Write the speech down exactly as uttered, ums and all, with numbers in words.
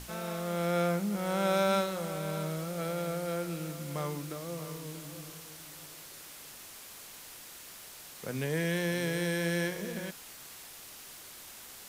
المولى فنعم